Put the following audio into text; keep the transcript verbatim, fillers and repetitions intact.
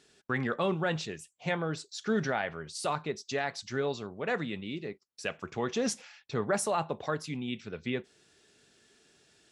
Bring your own wrenches, hammers, screwdrivers, sockets, jacks, drills, or whatever you need, except for torches, to wrestle out the parts you need for the vehicle.